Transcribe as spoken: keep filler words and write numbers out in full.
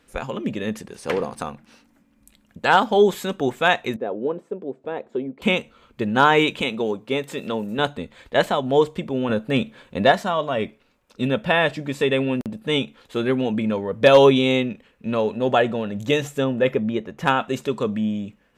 fact, hold, let me get into this. Hold on, time. That whole simple fact is that one simple fact, so you can't deny it, can't go against it, no nothing. That's how most people want to think, and that's how, like, in the past you could say they wanted to think, so there won't be no rebellion, no nobody going against them. They could be at the top, they still could be